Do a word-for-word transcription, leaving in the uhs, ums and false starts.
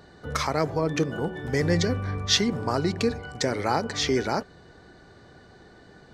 খারাপ হওয়ার জন্য ম্যানেজার সেই মালিকের যা রাগ সেই রাগ